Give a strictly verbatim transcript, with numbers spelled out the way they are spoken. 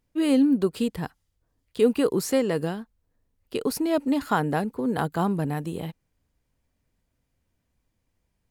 طالب علم دکھی تھا کیونکہ اسے لگا کہ اس نے اپنے خاندان کو ناکام بنا دیا ہے۔